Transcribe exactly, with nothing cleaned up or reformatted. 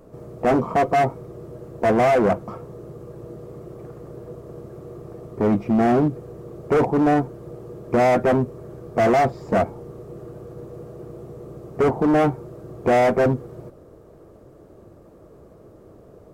Tanchata Palayak. Page nine. Tuhna Dadam Palassa. Tuhna Dadam